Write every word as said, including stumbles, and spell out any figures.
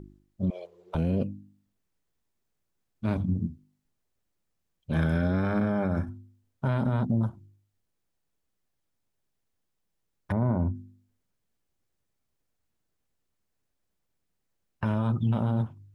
อืมเหมือนอืมอ่าอ่าอ่าอ่าอ่าอ่าอ่า